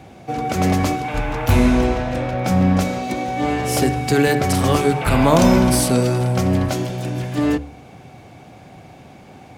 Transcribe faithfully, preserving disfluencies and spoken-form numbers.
Cette lettre commence